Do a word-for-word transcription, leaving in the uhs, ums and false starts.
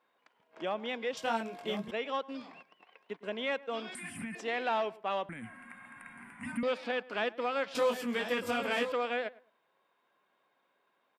Ja, wir haben gestern im Prägarten getrainiert und speziell auf Powerplay. Du hast halt drei Tore geschossen, wird jetzt auch drei Tore